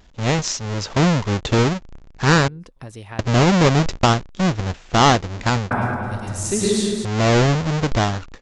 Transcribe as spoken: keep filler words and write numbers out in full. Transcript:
Yes, he was hungry too, and as he had no money to buy even a farthing candy, he had to sit alone in the dark.